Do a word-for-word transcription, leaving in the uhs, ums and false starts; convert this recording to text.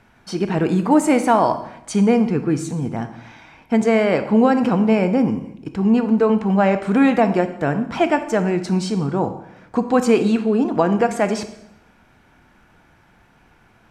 식이 바로 이곳에서 진행되고 있습니다. 현재 공원 경내에는 독립운동 봉화에 불을 당겼던 팔각정을 중심으로 국보 제이 호인 원각사지 십